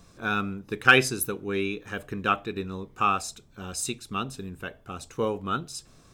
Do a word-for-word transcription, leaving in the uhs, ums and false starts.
um, the cases that we have conducted in the past uh, six months, and in fact past twelve months,